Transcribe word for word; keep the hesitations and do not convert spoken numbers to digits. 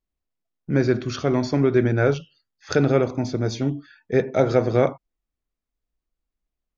Mais elle touchera l'ensemble des ménages, freinera leur consommation et aggravera